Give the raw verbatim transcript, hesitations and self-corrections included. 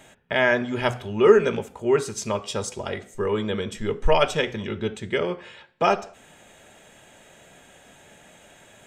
And you have to learn them, of course. It's not just like throwing them into your project and you're good to go. But